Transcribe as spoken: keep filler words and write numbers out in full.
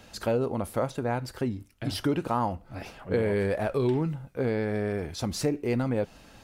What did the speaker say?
skrevet under første verdenskrig ja. i skyttegraven øh, af Owen, øh, som selv ender med at